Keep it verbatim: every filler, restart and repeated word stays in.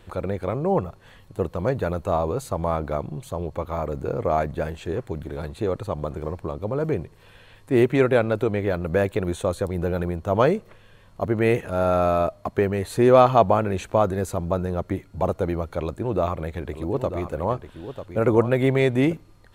කරණය කරන්න ඕන. ඒතකොට තමයි ජනතාව සමාගම් සමුපකාරද රාජ්‍යාංශය පුද්ගලිකාංශය වට සම්බන්ධ කරන්න පුළුවන්කම ලැබෙන්නේ. ඉතින් ඒ පියවරට යන්න නැතුව මේක යන්න බෑ කියන විශ්වාසය අපි ඉඳගනිමින් තමයි අපි මේ අපේ මේ සේවා හා භාණ්ඩ නිෂ්පාදනය සම්බන්ධයෙන් අපි බරතැබීමක් කරලා තියෙන උදාහරණයකට කිව්වොත් අපි හිතනවා ඊට ගොඩනැගීමේදී